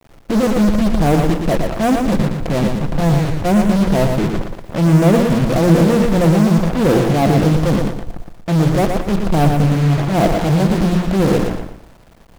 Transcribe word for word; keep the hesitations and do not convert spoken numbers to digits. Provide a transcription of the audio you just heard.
It is indeed hard to set context points upon Franklin policies and emotions are always going to want to feel rather than think, and the depth of passion in the heart have never been cleared.